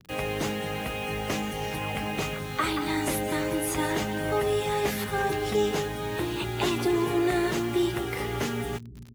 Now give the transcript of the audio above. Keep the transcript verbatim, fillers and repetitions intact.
Hai la stanza buia e fogli ed una